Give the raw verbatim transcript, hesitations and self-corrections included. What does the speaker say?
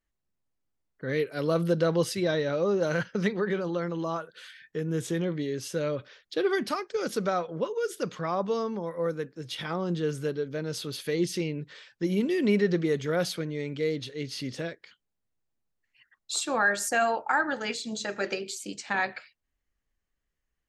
Great. I love the double C I O. I think we're going to learn a lot in this interview. So Jennifer, talk to us about what was the problem or, or the, the challenges that Adventist was facing that you knew needed to be addressed when you engaged H C Tech? Sure. So our relationship with H C Tech